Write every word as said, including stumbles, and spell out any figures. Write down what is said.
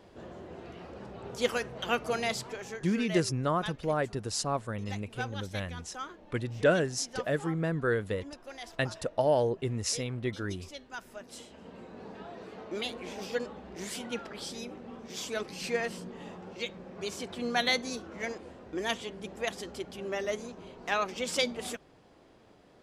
Duty does not apply to the sovereign in the Kingdom of Ends, but it does to every member of it, and to all in the same degree.